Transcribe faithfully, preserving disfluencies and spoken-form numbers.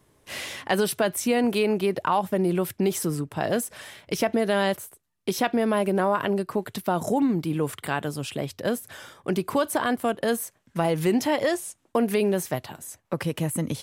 Also spazieren gehen geht auch, wenn die Luft nicht so super ist. Ich habe mir damals, ich habe mir mal genauer angeguckt, warum die Luft gerade so schlecht ist. Und die kurze Antwort ist, weil Winter ist und wegen des Wetters. Okay, Kerstin, ich